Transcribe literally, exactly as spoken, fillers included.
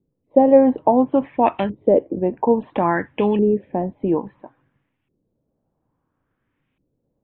Sellers also fought on set with co-star Tony Franciosa.